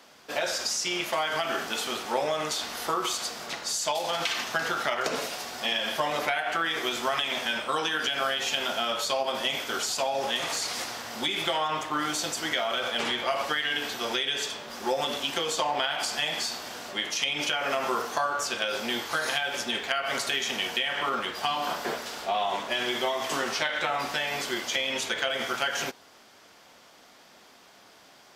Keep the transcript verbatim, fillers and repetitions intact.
S C five hundred. This was Roland's first solvent printer cutter, and from the factory it was running an earlier generation of solvent ink. They're Sol inks. We've gone through since we got it and we've upgraded it to the latest Roland EcoSol Max inks. We've changed out a number of parts. It has new print heads, new capping station, new damper, new pump, um, and we've gone through and checked on things. We've changed the cutting protection